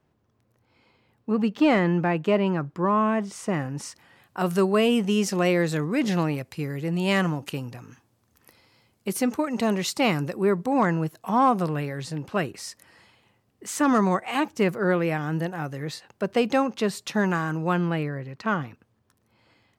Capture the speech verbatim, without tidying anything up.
We'll begin by getting a broad sense of the way these layers originally appeared in the animal kingdom. It's important to understand that we're born with all the layers in place. Some are more active early on than others, but they don't just turn on one layer at a time.